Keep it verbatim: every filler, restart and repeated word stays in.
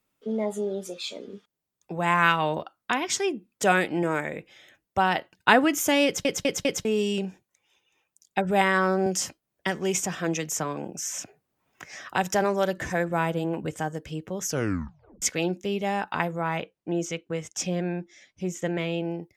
as a musician? Wow. I actually don't know, but I would say it's it's it's it's be around at least a hundred songs. I've done a lot of co-writing with other people. So Screenfeeder, I write music with Tim, who's the main